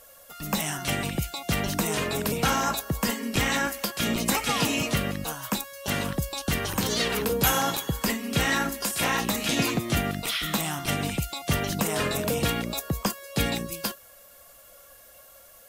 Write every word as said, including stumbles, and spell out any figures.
Up and down, baby. Up and down, baby. Up and down. Can you take the heat? Uh, uh, up and down. Got the heat. Up and down, baby. Up and down, baby.